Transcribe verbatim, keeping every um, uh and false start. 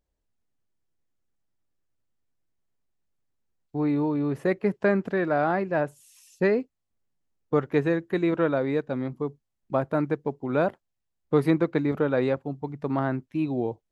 Uy, uy, uy, sé que está entre la A y la C, porque sé que el libro de la vida también fue bastante popular, pero siento que el libro de la vida fue un poquito más antiguo.